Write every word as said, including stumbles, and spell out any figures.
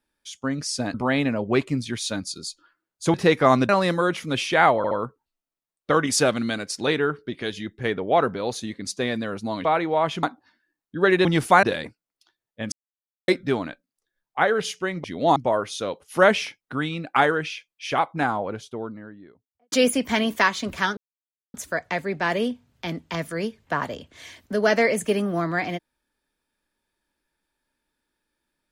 spring scent brain and awakens your senses. So take on the finally emerge from the shower thirty-seven minutes later because you pay the water bill so you can stay in there as long as you body wash. You're ready to when you find a day and great doing it. Irish Spring you want bar soap. Fresh, green, Irish. Shop now at a store near you. JCPenney fashion counts for everybody and everybody. The weather is getting warmer and it's